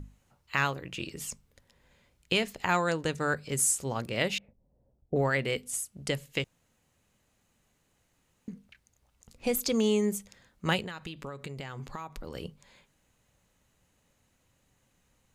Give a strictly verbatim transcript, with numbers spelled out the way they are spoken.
allergies. If our liver is sluggish or it is deficient, histamines might not be broken down properly.